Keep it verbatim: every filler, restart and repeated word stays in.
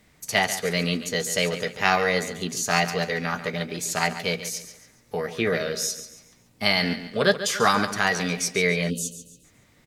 test where they need to say what their power is, and he decides whether or not they're going to be sidekicks or heroes. And what a traumatizing experience